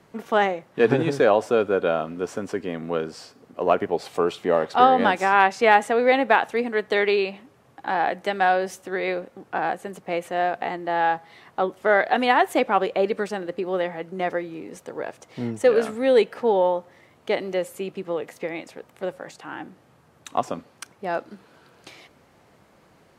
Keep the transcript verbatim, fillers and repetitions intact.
play. Yeah, didn't you say also that um, the Sensa game was a lot of people's first V R experience? Oh my gosh, yeah. So we ran about three hundred thirty uh, demos through uh, Sensa Peso, and uh, for I mean, I'd say probably eighty percent of the people there had never used the Rift. Mm, so it yeah. was really cool getting to see people experience for, for the first time. Awesome. Yep.